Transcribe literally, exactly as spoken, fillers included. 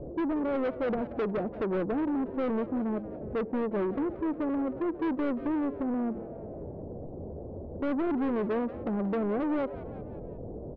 که برای خودش به گشت و گذار مشغول میکند، یکی غیبت میکند، یکی دزدی میکند. بزرگی میگفت در دنیای